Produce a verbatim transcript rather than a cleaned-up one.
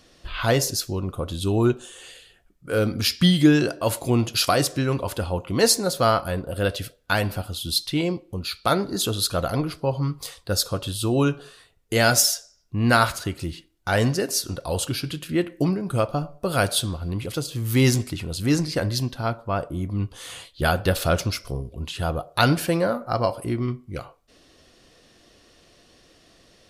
Heißt, es wurden Cortisol ähm, Spiegel aufgrund Schweißbildung auf der Haut gemessen. Das war ein relativ einfaches System und spannend ist, du hast es gerade angesprochen, dass Cortisol erst nachträglich einsetzt und ausgeschüttet wird, um den Körper bereit zu machen, nämlich auf das Wesentliche. Und das Wesentliche an diesem Tag war eben, ja, der Fallschirmsprung. Und ich habe Anfänger, aber auch eben, ja,